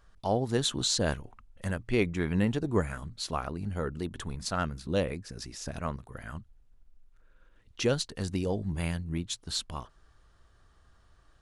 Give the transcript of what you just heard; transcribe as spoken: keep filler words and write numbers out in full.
All this was settled, and a pig driven into the ground, slyly and hurriedly between Simon's legs as he sat on the ground, just as the old man reached the spot.